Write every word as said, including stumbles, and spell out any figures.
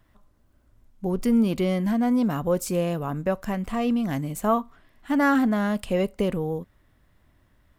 모든 일은 하나님 아버지의 완벽한 타이밍 안에서 하나하나 계획대로